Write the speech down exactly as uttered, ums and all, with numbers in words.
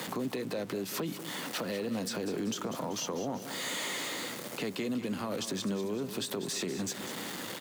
Kun den, der er blevet fri for alle materielle ønsker og sorger, kan gennem den højestes nåde forstå sjælens